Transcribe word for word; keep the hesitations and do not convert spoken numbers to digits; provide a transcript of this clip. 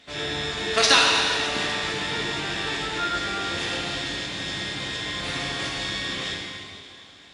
Verstanden!